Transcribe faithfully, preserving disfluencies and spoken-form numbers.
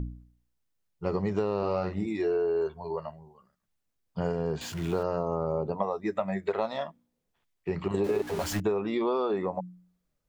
La comida aquí es muy buena, muy buena. Es la llamada dieta mediterránea, que incluye el aceite de oliva y como